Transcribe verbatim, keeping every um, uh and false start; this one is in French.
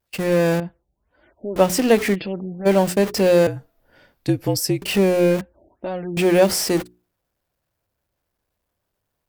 Que une partie de la culture du viol, en fait, heu, de penser que, ben, le violeur c'est